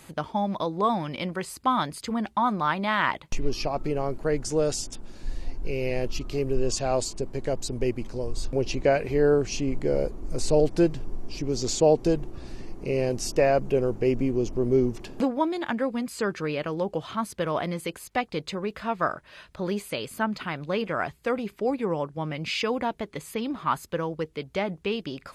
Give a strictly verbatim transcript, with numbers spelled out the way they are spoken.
the home alone in response to an online ad. She was shopping on Craigslist, and she came to this house to pick up some baby clothes. When she got here, she got assaulted. She was assaulted and stabbed, and her baby was removed. The woman underwent surgery at a local hospital and is expected to recover. Police say sometime later, a thirty-four-year-old woman showed up at the same hospital with the dead baby